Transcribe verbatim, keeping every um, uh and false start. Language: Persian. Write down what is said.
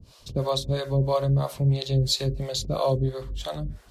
لباسهای با بار مفهومی جنسیتی مثل آبی بپوشانم.